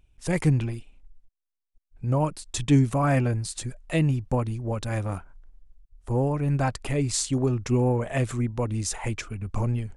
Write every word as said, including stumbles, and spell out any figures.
Secondly, not to do violence to anybody whatever, for in that case you will draw everybody's hatred upon you.